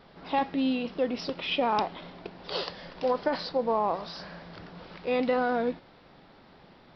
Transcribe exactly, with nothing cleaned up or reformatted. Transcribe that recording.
Happy thirty-six shot. More festival balls. And, uh...